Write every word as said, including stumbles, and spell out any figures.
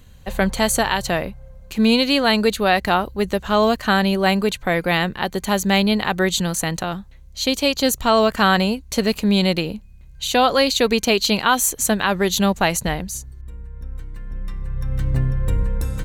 From Tessa Atto, Community Language Worker with the Palawakani Language Program at the Tasmanian Aboriginal Centre. She teaches Palawakani to the community. Shortly, she'll be teaching us some Aboriginal place names.